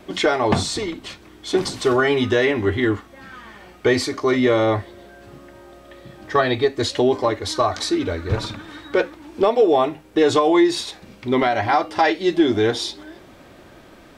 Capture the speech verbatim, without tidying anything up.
Channel seat, since it's a rainy day and we're here basically uh, trying to get this to look like a stock seat, I guess. But number one, there's always, no matter how tight you do this,